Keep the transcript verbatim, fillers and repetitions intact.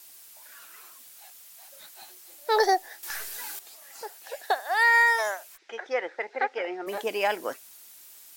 ¿Qué quiere? Espera, espera que Benjamín quiere algo.